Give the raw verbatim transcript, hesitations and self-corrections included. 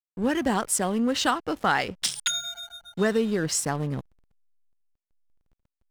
What about selling with Shopify? Whether you're selling a